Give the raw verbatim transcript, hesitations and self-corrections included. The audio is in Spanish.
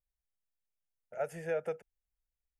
Así se va a tratar.